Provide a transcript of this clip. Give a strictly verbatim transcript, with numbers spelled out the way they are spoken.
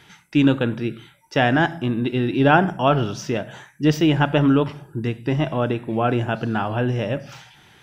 तीनों country, China, Iran और Russia. जैसे यहाँ पे हम लोग देखते हैं और एक वर्ड यहाँ पे नावल है,